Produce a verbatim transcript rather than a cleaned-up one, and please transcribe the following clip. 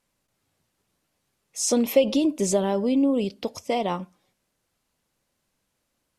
Ṣṣenf-agi n tezrawin ur yeṭṭuqqet ara.